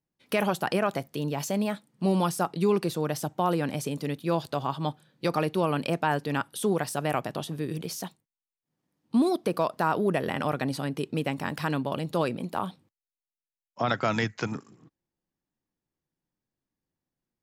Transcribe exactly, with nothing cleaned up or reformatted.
Kerhosta erotettiin jäseniä, muun muassa julkisuudessa paljon esiintynyt johtohahmo, joka oli tuolloin epäiltynä suuressa veropetosvyyhdissä. Muuttiko tämä uudelleenorganisointi mitenkään Cannonballin toimintaa? Ainakaan niiden